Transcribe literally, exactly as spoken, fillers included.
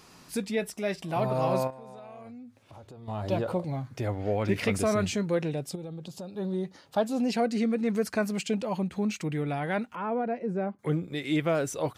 Sind die jetzt gleich laut oh, rausposaunen? Warte mal. Da, ja, gucken wir. Der Wally. Du kriegst auch noch einen schönen Beutel dazu, damit es dann irgendwie, falls du es nicht heute hier mitnehmen willst, kannst du bestimmt auch im Tonstudio lagern, aber da ist er. Und Eva ist auch